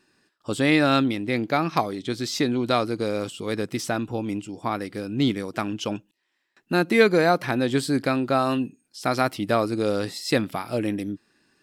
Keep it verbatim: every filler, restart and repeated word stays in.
哦，所以呢缅甸刚好也就是陷入到这个所谓的第三波民主化的一个逆流当中。那第二个要谈的就是刚刚莎莎提到这个宪法二零零八，